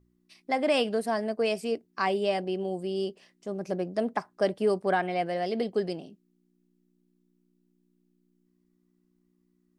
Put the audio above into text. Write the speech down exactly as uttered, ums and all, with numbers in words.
लग रहा है एक दो साल में कोई ऐसी आई है अभी मूवी जो मतलब एकदम टक्कर की हो पुराने लेवल वाली, बिल्कुल भी नहीं।